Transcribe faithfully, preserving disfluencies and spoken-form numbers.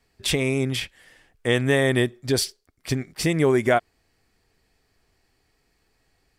change, and then it just continually got